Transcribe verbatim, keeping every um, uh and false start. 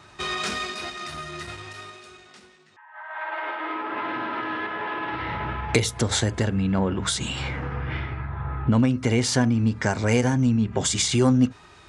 Esto se terminó, Lucy. No me interesa ni mi carrera, ni mi posición, ni